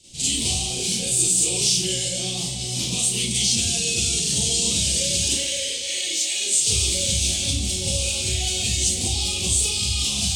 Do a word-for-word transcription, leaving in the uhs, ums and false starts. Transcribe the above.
Die Wahl, es ist so schwer, was bringt die schnelle Krone her? Geh ich ins Dschungelcamp oder werde ich Pornostar?